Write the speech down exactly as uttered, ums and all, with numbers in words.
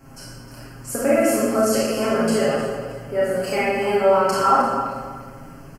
So very simple to camera too. You have the carrying handle on top.